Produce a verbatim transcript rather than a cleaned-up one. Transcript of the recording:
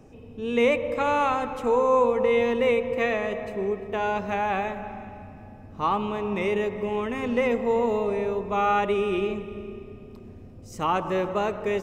लेखा छोड़ लेखे छूटा है, हम निर्गुण ले हो बारी। साध बक